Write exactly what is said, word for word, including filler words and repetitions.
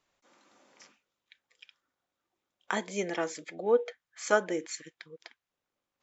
один раз в год сады цветут.